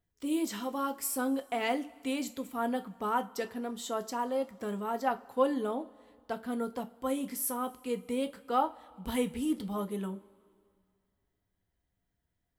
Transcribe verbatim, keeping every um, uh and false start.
तेज हवाक सङ्ग आयल तेज तूफानक बाद जखन हम शौचालयक दरवाजा खोललहुँ तखन ओतय पैघ साँपकेँ देखि कऽ भयभीत भऽ गेलहुँ।